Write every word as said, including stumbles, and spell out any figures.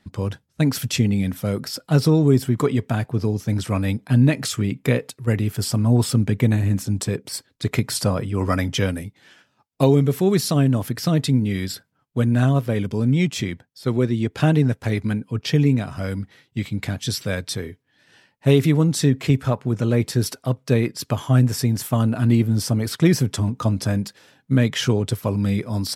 Pod. Thanks for tuning in, folks. As always, we've got your back with all things running, and next week, get ready for some awesome beginner hints and tips to kickstart your running journey. Oh, and before we sign off, exciting news. We're now available on YouTube, so whether you're pounding the pavement or chilling at home, you can catch us there too. Hey, if you want to keep up with the latest updates, behind-the-scenes fun, and even some exclusive t- content, make sure to follow me on